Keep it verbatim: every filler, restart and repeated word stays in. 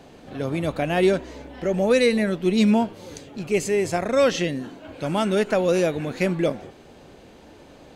los vinos canarios, promover el enoturismo y que se desarrollen, tomando esta bodega como ejemplo,